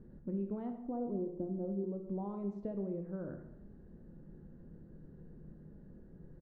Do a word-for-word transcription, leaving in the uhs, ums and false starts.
When he glanced slightly at them, though, he looked long and steadily at her.